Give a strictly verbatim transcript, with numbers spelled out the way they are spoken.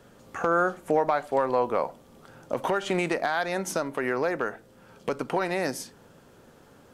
per four by four logo. Of course, you need to add in some for your labor, but the point is,